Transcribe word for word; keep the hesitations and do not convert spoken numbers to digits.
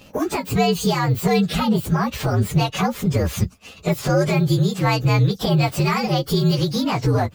unter zwölf Jahren sollen keine Smartphones mehr kaufen dürfen. Das fordern die Nidwaldner Mitte-Nationalrätin Regina Dur